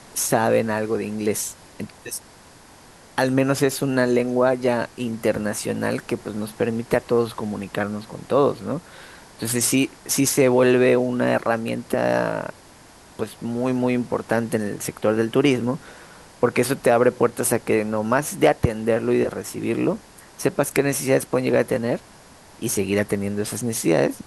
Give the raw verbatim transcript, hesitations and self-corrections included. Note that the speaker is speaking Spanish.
saben algo de inglés. Entonces, al menos es una lengua ya internacional que pues nos permite a todos comunicarnos con todos, ¿no? Entonces sí, sí se vuelve una herramienta pues muy, muy importante en el sector del turismo, porque eso te abre puertas a que nomás de atenderlo y de recibirlo, sepas qué necesidades pueden llegar a tener y seguir atendiendo esas necesidades